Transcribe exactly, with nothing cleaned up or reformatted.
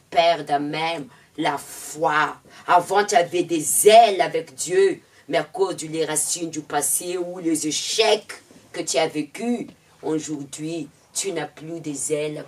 perdent même la foi. Avant, tu avais des ailes avec Dieu, mais à cause des racines du passé ou les échecs que tu as vécus, aujourd'hui, tu n'as plus des ailes